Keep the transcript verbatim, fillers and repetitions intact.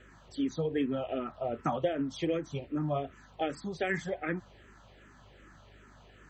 几艘这个呃呃导弹巡逻艇，那么呃苏三十 M